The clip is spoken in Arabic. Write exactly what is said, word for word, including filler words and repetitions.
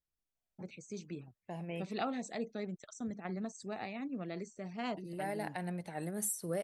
ما بتحسيش بيها. ففي فهماكي. الاول هسالك، طيب انت اصلا متعلمه السواقه يعني ولا لسه لا لا، هتتعلمي؟ انا متعلمه السواقه